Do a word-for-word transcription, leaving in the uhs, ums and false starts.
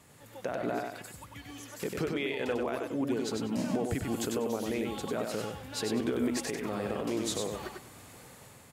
that like it put me in a wide audience and more people to know my name, to be able to say, let me do a mixtape now, you know what I mean? So